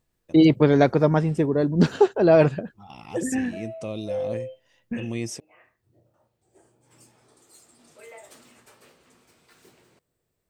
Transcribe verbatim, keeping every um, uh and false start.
Y pues es la cosa más insegura del mundo, la verdad. Ah, sí, en todos lados. Es, es muy inseguro.